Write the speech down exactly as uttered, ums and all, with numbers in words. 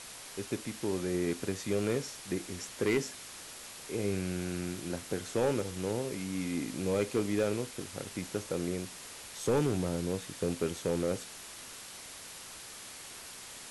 este tipo de presiones de estrés en las personas, ¿no? Y no hay que olvidarnos que los artistas también son humanos y son personas